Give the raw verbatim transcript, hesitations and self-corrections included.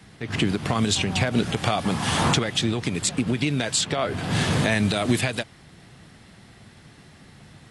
Secretary of the Prime Minister and Cabinet Department to actually look in. It's within that scope, and uh, we've had that.